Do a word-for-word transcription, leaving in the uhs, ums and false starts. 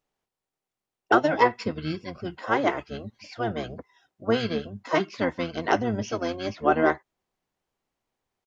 Other activities include kayaking, swimming, wading, kite surfing, and other miscellaneous water activities.